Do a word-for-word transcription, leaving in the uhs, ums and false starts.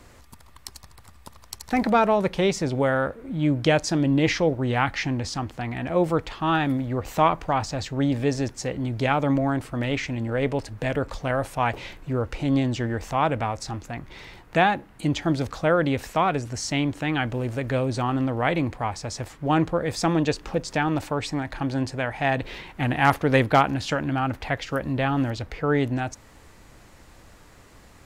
Think about all the cases where you get some initial reaction to something, and over time your thought process revisits it and you gather more information and you're able to better clarify your opinions or your thought about something. That, in terms of clarity of thought, is the same thing, I believe, that goes on in the writing process. If one per, if someone just puts down the first thing that comes into their head, and after they've gotten a certain amount of text written down, there's a period, and that's